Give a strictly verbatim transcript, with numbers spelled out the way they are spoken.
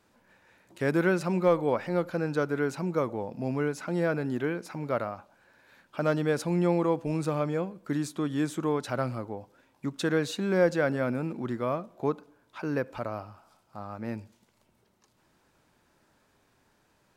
개들을 삼가고 행악하는 자들을 삼가고 몸을 상해하는 일을 삼가라. 하나님의 성령으로 봉사하며 그리스도 예수로 자랑하고 육체를 신뢰하지 아니하는 우리가 곧 할례파라. 아멘.